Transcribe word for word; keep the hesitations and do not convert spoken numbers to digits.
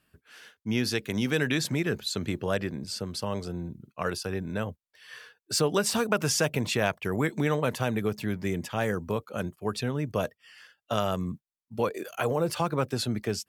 music, and you've introduced me to some people I didn't, some songs and artists I didn't know. So let's talk about the second chapter. We we don't have time to go through the entire book, unfortunately, but um, boy, I want to talk about this one because